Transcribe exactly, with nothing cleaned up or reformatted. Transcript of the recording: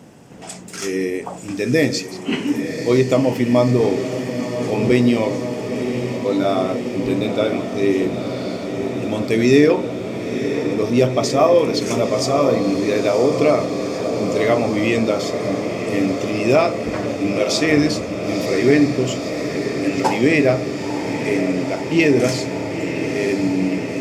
eh, intendencias. Hoy estamos firmando convenio con la intendenta de, de Montevideo. Los días pasados, la semana pasada y el día de la otra, entregamos viviendas en, en Trinidad, en Mercedes, en Fraiventos, en Rivera, en Las Piedras,